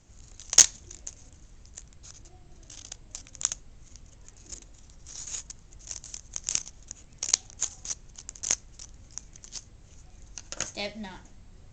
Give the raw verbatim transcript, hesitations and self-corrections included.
Step nine.